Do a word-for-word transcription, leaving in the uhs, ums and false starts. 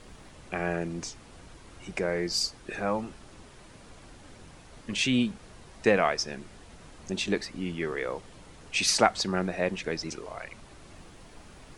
and he goes, Helm? And she dead-eyes him. Then she looks at you, Uriel. She slaps him around the head and she goes, he's lying.